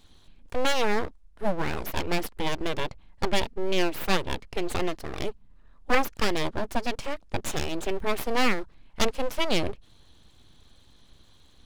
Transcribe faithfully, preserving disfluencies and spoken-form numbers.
The mayor, who was, it must be admitted, a bit near-sighted congenitally, was unable to detect the change in personnel, and continued,